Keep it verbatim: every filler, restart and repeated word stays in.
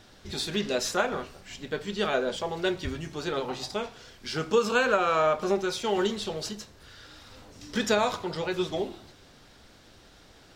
que celui de la salle. Je n'ai pas pu dire à la charmante dame qui est venue poser l'enregistreur, je poserai la présentation en ligne sur mon site plus tard, quand j'aurai deux secondes.